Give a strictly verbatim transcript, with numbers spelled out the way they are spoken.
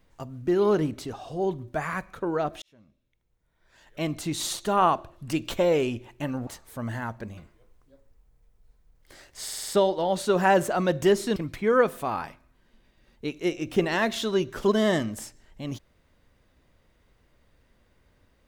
ability to hold back corruption and to stop decay and from happening. Salt also has a medicinal, can purify. It, it, it can actually cleanse and